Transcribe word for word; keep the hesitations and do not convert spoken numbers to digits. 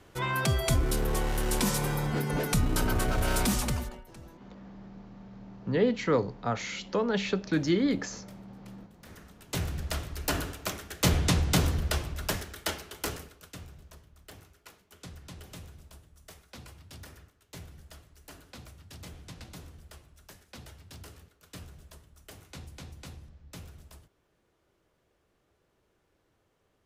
Нейтрал, а что насчет Людей Икс?